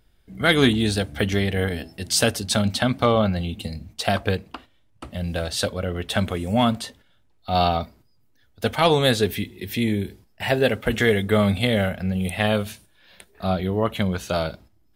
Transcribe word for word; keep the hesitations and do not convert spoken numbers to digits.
regularly use arpeggiator, it sets its own tempo, and then you can tap it and uh, set whatever tempo you want. Uh, but the problem is if you if you have that arpeggiator going here, and then you have uh, you're working with uh,